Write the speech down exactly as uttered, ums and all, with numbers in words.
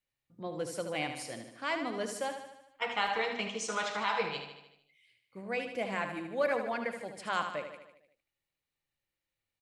Melissa Lampson. Hi, Melissa. Hi, Catherine. Thank you so much for having me. Great to have you. What a wonderful topic.